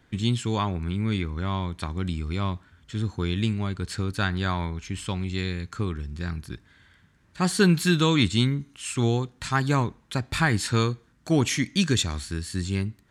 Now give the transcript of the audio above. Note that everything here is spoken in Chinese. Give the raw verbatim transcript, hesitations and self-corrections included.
已经说啊，我们因为有要找个理由要就是回另外一个车站要去送一些客人这样子，他甚至都已经说他要再派车过去一个小时的时间